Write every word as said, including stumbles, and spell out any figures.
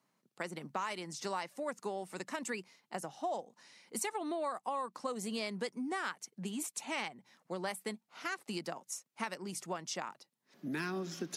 President Biden's July fourth goal for the country as a whole. Several more are closing in, but not these ten, where less than half the adults have at least one shot. Now's the